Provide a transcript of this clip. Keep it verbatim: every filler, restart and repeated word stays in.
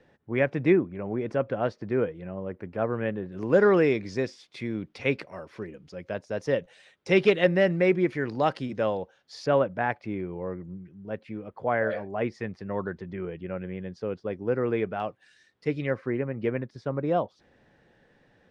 we have to do. You know, we it's up to us to do it. You know, like the government, it literally exists to take our freedoms. Like that's that's it. Take it, and then maybe if you're lucky, they'll sell it back to you or let you acquire yeah. a license in order to do it. You know what I mean? And so it's like literally about taking your freedom and giving it to somebody else.